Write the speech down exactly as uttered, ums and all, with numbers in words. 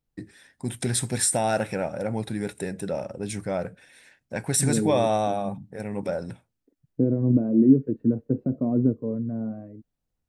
con tutte le superstar, che era, era molto divertente da, da giocare. Eh, queste cose Vero, qua erano belle. erano belle. Io feci la stessa cosa con eh,